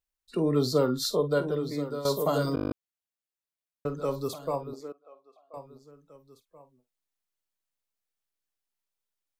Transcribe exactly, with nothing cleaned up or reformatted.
two results. So that will be the so final result of this problem. Result of this problem. Result of this problem.